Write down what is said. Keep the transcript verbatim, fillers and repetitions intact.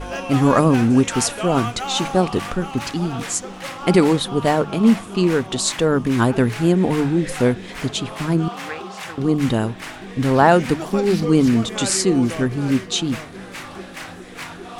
In her own, which was front, she felt at perfect ease, and it was without any fear of disturbing either him or Reuther that she finally raised her window and allowed the cool wind to soothe her heated cheek.